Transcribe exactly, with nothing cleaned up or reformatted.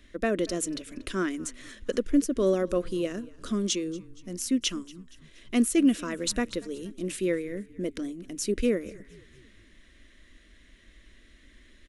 about a dozen different kinds, but the principal are Bohea, Kongju, and Suchong, and signify, respectively, inferior, middling, and superior.